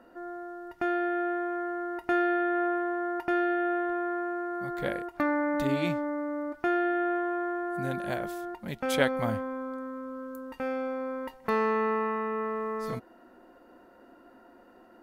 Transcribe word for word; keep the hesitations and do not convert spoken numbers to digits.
Okay, D, and then F. Let me check my... So